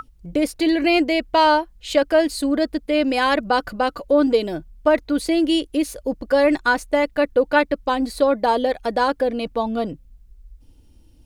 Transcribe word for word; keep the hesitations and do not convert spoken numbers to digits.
डिस्टिलरें दे भाऽ, शकल सूरत ते म्यार बक्ख बक्ख होंदे न, पर तुसें गी इस उपकरण आस्तै घट्टोघट्ट पंज सौ डालर अदा करने पौङन।